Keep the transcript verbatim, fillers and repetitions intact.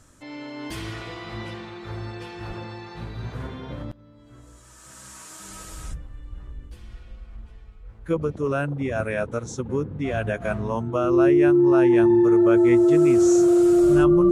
Kebetulan di area tersebut diadakan lomba layang-layang berbagai jenis. Namun